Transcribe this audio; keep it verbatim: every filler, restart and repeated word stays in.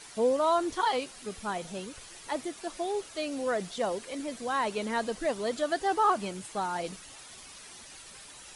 "Hold on tight," replied Hank, as if the whole thing were a joke and his wagon had the privilege of a toboggan slide.